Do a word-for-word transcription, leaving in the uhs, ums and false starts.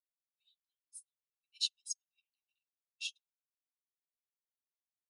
Güneş basma perdelerini açtım.